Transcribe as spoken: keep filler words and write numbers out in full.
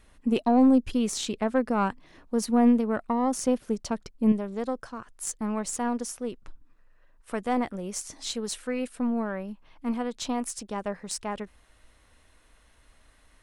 The only peace she ever got was when they were all safely tucked in their little cots and were sound asleep. For then, at least, she was free from worry and had a chance to gather her scattered